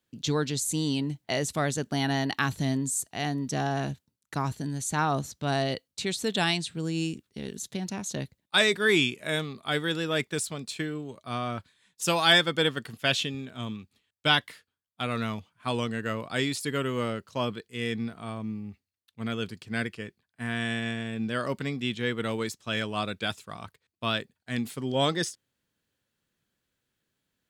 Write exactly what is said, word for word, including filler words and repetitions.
Georgia's scene as far as Atlanta and Athens and uh, goth in the South. But Tears for the Dying is really, it was fantastic. I agree. Um, I really like this one too. Uh, so I have a bit of a confession. Um, back, I don't know how long ago, I used to go to a club in um, when I lived in Connecticut, and their opening D J would always play a lot of death rock. But and for the longest